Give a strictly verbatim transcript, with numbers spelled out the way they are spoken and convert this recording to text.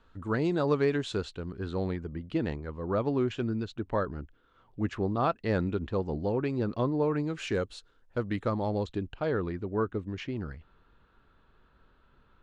The grain elevator system is only the beginning of a revolution in this department, which will not end until the loading and unloading of ships have become almost entirely the work of machinery.